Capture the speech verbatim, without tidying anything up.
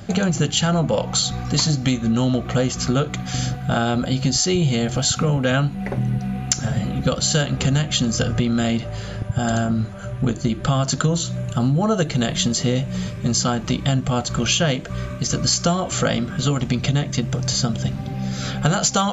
We go into the channel box. This would be the normal place to look. Um, you can see here, if I scroll down, uh, you've got certain connections that have been made um, with the particles, and one of the connections here inside the end particle shape is that the start frame has already been connected but to something, and that start